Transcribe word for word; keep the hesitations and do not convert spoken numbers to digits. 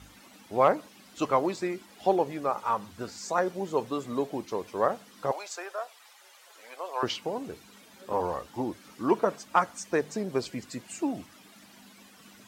Right? So can we say, all of you now are disciples of this local church, right? Can we say that? You're not responding. All right, good. Look at Acts thirteen, verse fifty-two.